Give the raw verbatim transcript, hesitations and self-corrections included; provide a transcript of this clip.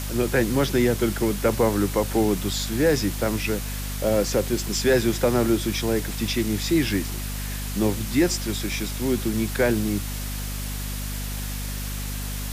Ну, Тань, можно я только вот добавлю по поводу связей? Там же, соответственно, связи устанавливаются у человека в течение всей жизни. Но в детстве существует уникальный